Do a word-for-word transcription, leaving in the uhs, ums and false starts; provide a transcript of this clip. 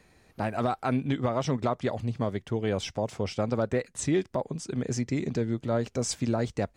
Nein, aber an eine Überraschung glaubt ja auch nicht mal Victorias Sportvorstand, aber der erzählt bei uns im S I D-Interview gleich, dass vielleicht der